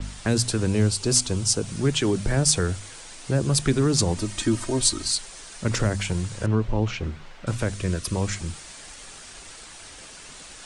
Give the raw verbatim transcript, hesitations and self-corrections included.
As to the nearest distance at which it would pass her, that must be the result of two forces, attraction and repulsion, affecting its motion.